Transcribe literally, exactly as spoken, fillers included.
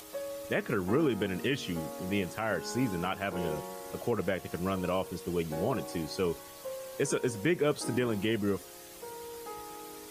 that could have really been an issue in the entire season, not having a, a quarterback that could run that offense the way you wanted to. So it's a, it's big ups to Dillon Gabriel.